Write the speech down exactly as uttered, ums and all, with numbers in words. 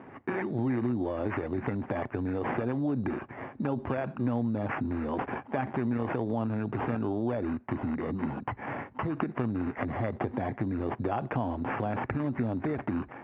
It really was everything Factor Meals said it would be. No prep, no mess meals. Factor Meals are one hundred percent ready to heat and eat. Take it from me and head to factor meals dot com slash Pantheon fifty